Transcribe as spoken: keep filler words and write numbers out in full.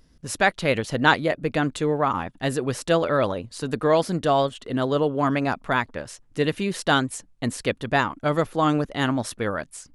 The spectators had not yet begun to arrive, as it was still early, so the girls indulged in a little warming-up practice, did a few stunts, and skipped about, overflowing with animal spirits.